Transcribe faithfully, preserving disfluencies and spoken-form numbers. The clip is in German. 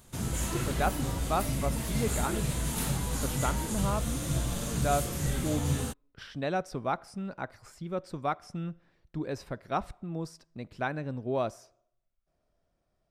Und das ist was, was viele gar nicht verstanden haben, dass um schneller zu wachsen, aggressiver zu wachsen, du es verkraften musst, einen kleineren R O A S